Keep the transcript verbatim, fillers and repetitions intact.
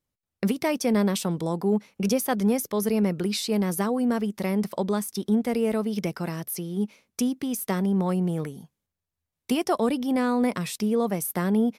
Vitajte na našom blogu, kde sa dnes pozrieme bližšie na zaujímavý trend v oblasti interiérových dekorácií, té pé stany Môj milý. Tieto originálne a štýlové stany